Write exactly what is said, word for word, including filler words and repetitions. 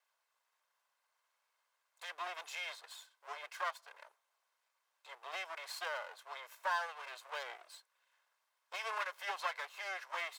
Do you believe in Jesus? Will you trust in him? Do you believe what he says? Will you follow in his ways? Even when it feels like a huge waste